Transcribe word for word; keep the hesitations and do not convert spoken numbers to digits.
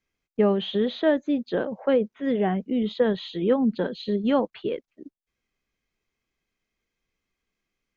有时设计者会自然预设使用者是右撇子。